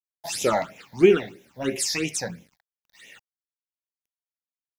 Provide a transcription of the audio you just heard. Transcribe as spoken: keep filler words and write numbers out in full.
monster, really, like Satan.